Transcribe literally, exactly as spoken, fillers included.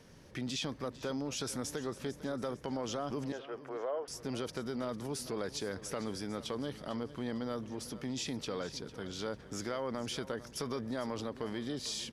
pięćdziesiąt lat temu, szesnastego kwietnia, Dar Pomorza również wypływał, z tym, że wtedy na dwustulecie Stanów Zjednoczonych, a my płyniemy na dwustupięćdziesięciolecie. Także zgrało nam się tak co do dnia, można powiedzieć.